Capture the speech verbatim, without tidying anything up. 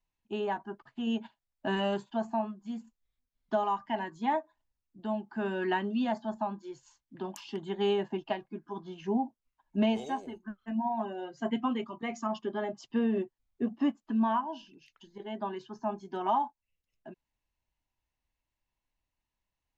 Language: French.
et à peu près euh, soixante-dix dollars canadiens. Donc, euh, la nuit à soixante-dix. Donc, je dirais, fais le calcul pour dix jours. Mais oh. ça, c'est vraiment, euh, ça dépend des complexes. Hein. Je te donne un petit peu, une petite marge, je dirais, dans les soixante-dix dollars.